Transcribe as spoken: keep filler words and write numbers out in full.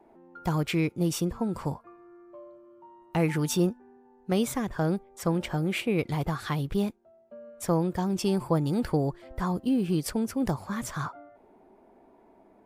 导致内心痛苦。而如今，梅萨腾从城市来到海边，从钢筋混凝土到郁郁葱葱的花草。